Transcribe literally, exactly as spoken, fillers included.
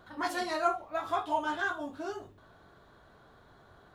ไม่ใช่ไงแล้วแล้วเขาโทรมาห้าโมงครึ่ง